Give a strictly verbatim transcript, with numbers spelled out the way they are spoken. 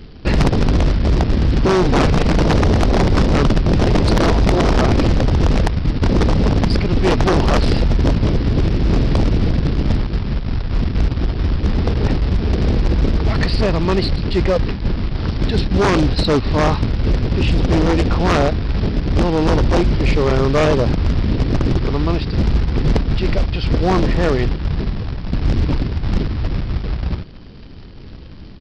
Bullback. I think it's not a bullback. It's going to be a bullhuss. Like I said, I managed to jig up just one so far. Fishing's been really quiet. Not a lot of bait fish around either. But I managed to jig up just one herring.